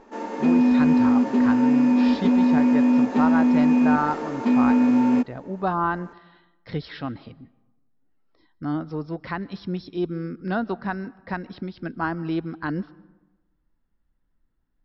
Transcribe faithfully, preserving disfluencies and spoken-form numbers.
wo ich es handhaben kann. Schiebe ich halt jetzt zum Fahrradhändler und fahre mit der U-Bahn, kriege ich schon hin. Ne, so, so kann ich mich eben, ne, so kann, kann ich mich mit meinem Leben anfangen.